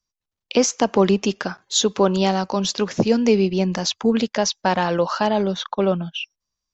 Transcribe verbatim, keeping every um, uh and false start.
Esta política suponía la construcción de viviendas públicas para alojar a los colonos.